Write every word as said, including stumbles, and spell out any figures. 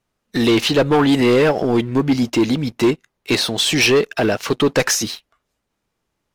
Les filaments linéaires ont une mobilité limitée et sont sujets à la phototaxie.